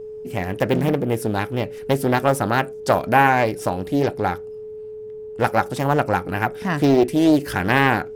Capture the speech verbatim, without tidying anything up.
แขนแต่เป็นให้มันเป็นในสุนัขเนี่ยในสุนัขเราสามารถเจาะได้สองที่หลักๆหลักๆต้องใช้ว่าหลักๆนะครับคือที่ขาหน้า